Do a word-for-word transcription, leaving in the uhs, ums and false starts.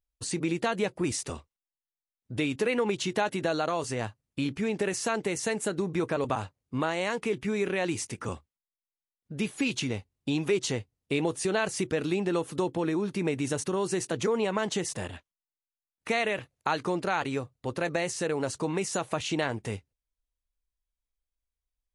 Possibilità di acquisto. Dei tre nomi citati dalla Rosea, il più interessante è senza dubbio Calobà, ma è anche il più irrealistico. Difficile, invece, emozionarsi per Lindelof dopo le ultime disastrose stagioni a Manchester. Kehrer, al contrario, potrebbe essere una scommessa affascinante.